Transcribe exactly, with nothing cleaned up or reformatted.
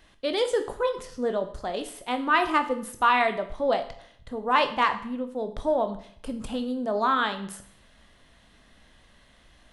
It is a quaint little place and might have inspired the poet to write that beautiful poem containing the lines,